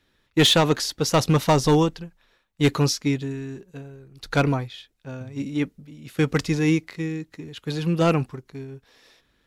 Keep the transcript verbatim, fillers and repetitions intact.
e achava que se passasse uma fase ou outra ia conseguir uh, tocar mais. Uh, e, e foi a partir daí que, que as coisas mudaram, porque